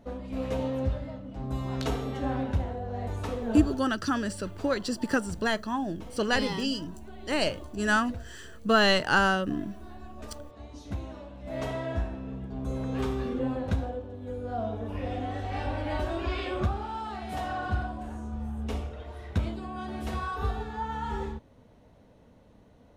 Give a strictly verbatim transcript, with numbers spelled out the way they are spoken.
People gonna come and support just because it's black owned. So let yeah. it be that, you know. But um